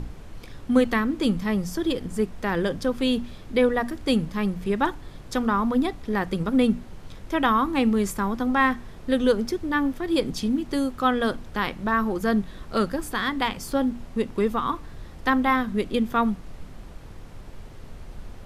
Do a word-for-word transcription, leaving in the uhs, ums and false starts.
mười tám tỉnh thành xuất hiện dịch tả lợn châu Phi đều là các tỉnh thành phía Bắc, trong đó mới nhất là tỉnh Bắc Ninh. Theo đó, ngày mười sáu tháng ba, lực lượng chức năng phát hiện chín mươi tư con lợn tại ba hộ dân ở các xã Đại Xuân, huyện Quế Võ, Tam Đa, huyện Yên Phong,